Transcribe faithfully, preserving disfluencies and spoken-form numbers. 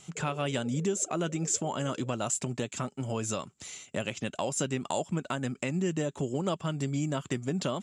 Karajanidis allerdings vor einer Überlastung der Krankenhäuser. Er rechnet außerdem auch mit einem Ende der Corona-Pandemie nach dem Winter.